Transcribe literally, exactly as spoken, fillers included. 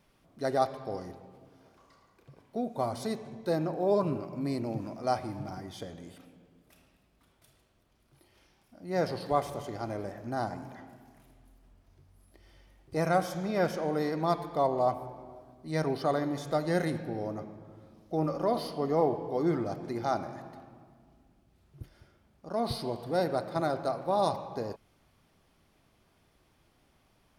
Ja jatkoi, kuka sitten on minun lähimmäiseni? Jeesus vastasi hänelle näin. Eräs mies oli matkalla Jerusalemista Jerikoon, kun rosvojoukko yllätti hänet. Rosvot veivät häneltä vaatteet